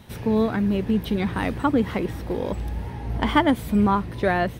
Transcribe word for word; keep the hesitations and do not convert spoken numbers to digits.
School or maybe junior high, probably high school. I had a smock dress